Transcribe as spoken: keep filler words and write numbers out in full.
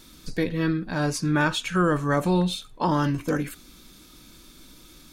Anticipate him as Master of Revels on thirty-first.